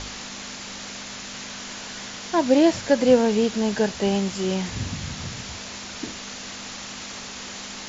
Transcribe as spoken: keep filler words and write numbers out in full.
обрезка древовидной гортензии.